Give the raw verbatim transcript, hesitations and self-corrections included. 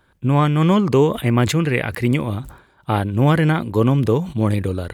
ᱱᱚᱣᱟ ᱱᱚᱱᱚᱞ ᱫᱚ ᱮᱢᱟᱡᱚᱱ ᱨᱮ ᱟᱹᱠᱷᱨᱤᱧᱚᱜᱼᱟ ᱟᱨ ᱱᱚᱣᱟ ᱨᱮᱱᱟᱜ ᱜᱚᱱᱚᱝ ᱫᱚ ᱢᱚᱲᱮ ᱰᱚᱞᱟᱨ ᱾